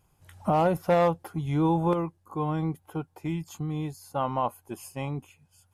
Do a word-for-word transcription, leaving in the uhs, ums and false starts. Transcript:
I thought you were going to teach me some of the things.